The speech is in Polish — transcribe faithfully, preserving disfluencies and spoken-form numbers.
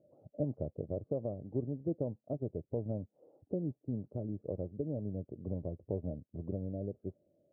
M K T Warszawa, Górnik Bytom, A Z S Poznań, Tenis Team Kalisz oraz Beniaminek Grunwald Poznań w gronie najlepszych